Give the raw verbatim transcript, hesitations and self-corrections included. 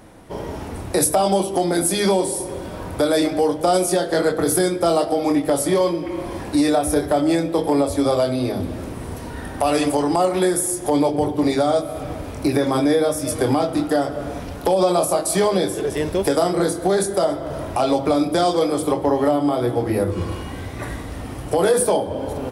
Estamos convencidos de la importancia que representa la comunicación y el acercamiento con la ciudadanía, para informarles con oportunidad y de manera sistemática todas las acciones que dan respuesta a lo planteado en nuestro programa de gobierno. Por eso,